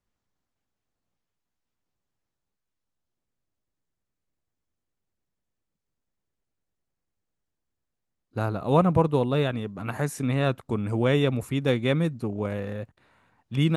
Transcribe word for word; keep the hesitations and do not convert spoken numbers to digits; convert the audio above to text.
لا لا، وانا برضو والله يعني انا حاسس ان هي تكون هواية مفيدة جامد ولينا